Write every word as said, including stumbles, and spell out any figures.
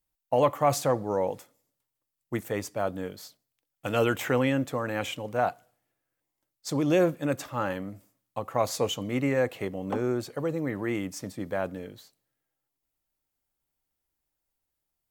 All across our world, we face bad news. Another trillion to our national debt. So we live in a time across social media, cable news, everything we read seems to be bad news.